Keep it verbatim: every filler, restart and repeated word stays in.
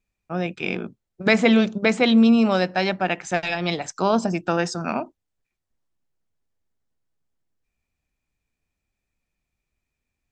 ¿no? De que ves el, ul- ves el mínimo detalle para que salgan bien las cosas y todo eso, ¿no?